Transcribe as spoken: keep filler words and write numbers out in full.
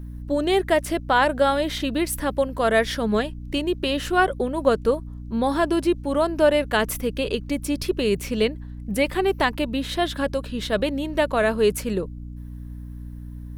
পুনের কাছে পারগাঁওয়ে শিবির স্থাপন করার সময় তিনি পেশোয়ার অনুগত মহাদজি পুরন্দরের কাছ থেকে একটি চিঠি পেয়েছিলেন, যেখানে তাঁকে বিশ্বাসঘাতক হিসাবে নিন্দা করা হয়েছিল।